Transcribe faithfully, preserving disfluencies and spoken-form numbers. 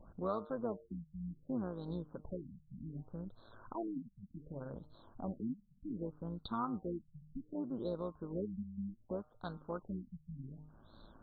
World production sooner than you suppose, he answered. I'm secretary, and in this position Tom Gates may be able to live down this unfortunate affair.